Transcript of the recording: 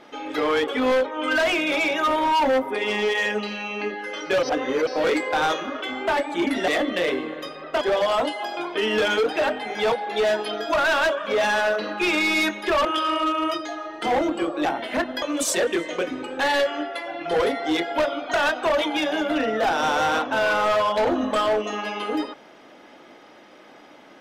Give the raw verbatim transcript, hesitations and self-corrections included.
rồi chuông lấy ưu phiền. Đời liệu cõi tạm ta chỉ lẽ này ta cho lỡ cách nhọc nhằn quá vàng kiếp trốn. Thấu được là khách sẽ được bình an, mỗi việc quanh ta coi như là ảo mộng.